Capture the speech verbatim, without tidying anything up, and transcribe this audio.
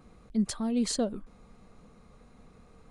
Entirely so.